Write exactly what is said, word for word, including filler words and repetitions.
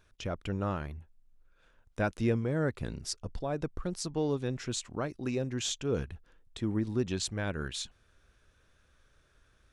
Chapter nine. That the Americans apply the principle of interest rightly understood to religious matters.